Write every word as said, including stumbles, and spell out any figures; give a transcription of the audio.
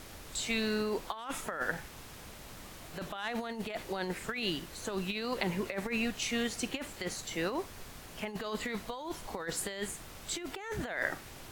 to offer the buy one, get one free. So you and whoever you choose to gift this to can go through both courses together.